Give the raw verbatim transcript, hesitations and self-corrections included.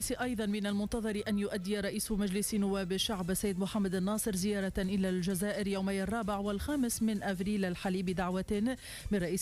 أيضا من المنتظر أن يؤدي رئيس مجلس نواب الشعب سيد محمد الناصر زيارة إلى الجزائر يومي الرابع والخامس من أفريل الحالي بدعوة من رئيس